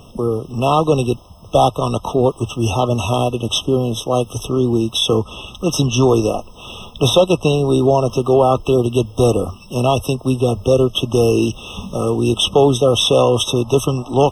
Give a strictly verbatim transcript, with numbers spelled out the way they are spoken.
We're now going to get back on the court, which we haven't had an experience like for three weeks, so let's enjoy that. The second thing, we wanted to go out there to get better, and I think we got better today. Uh, we exposed ourselves to different looks